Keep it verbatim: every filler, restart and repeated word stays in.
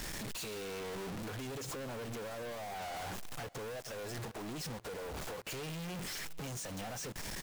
que los líderes pueden haber llegado a, al poder a través del populismo, pero ¿por qué ensañar a